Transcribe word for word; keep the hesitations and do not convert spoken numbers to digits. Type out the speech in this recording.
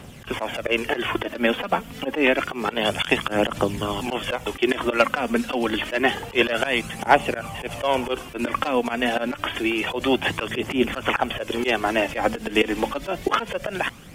تسعة وسبعين ألف وثلاثمائة وسبعة. هذا رقم معناها الحقيقة رقم مفزع. وكي ناخذ الأرقام من أول السنة إلى غاية عشرة سبتمبر نلقاو معناها نقص في حدود ستة وثلاثين فاصلة خمسة بالمئة معناها في عدد الليالي المقضاة، وخاصة